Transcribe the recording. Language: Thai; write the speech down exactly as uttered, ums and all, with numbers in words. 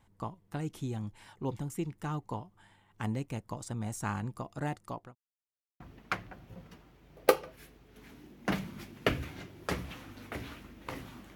เกาะใกล้เคียงรวมทั้งสิ้นเก้าเกาะอันได้แก่เกาะแสมสารเกาะแรดเกาะ